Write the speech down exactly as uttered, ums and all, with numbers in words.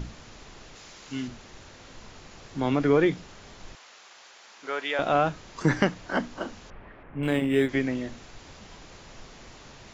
मोहम्मद गौरी गौरिया आ नहीं, ये भी नहीं है।